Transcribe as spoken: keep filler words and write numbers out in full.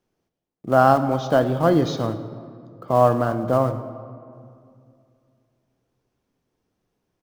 و مشتری‌هایشان، کارمندان